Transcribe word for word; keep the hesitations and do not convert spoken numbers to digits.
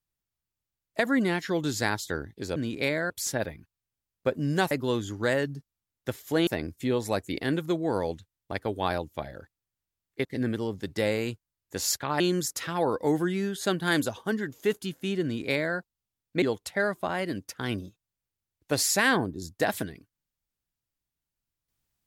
Every natural disaster is in the air setting, but nothing glows red. The flame thing feels like the end of the world, like a wildfire. It in the middle of the day, the skies tower over you, sometimes one hundred fifty feet in the air, make you feel terrified and tiny. The sound is deafening.